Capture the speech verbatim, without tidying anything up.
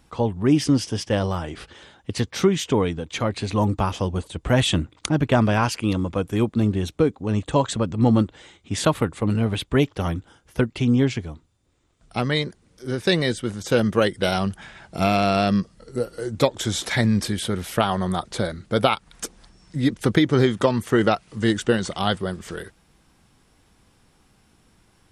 called Reasons to Stay Alive. It's a true story that charts his long battle with depression. I began by asking him about the opening to his book when he talks about the moment he suffered from a nervous breakdown thirteen years ago. I mean, the thing is with the term breakdown, um, the doctors tend to sort of frown on that term. But that, for people who've gone through that, the experience that I've went through,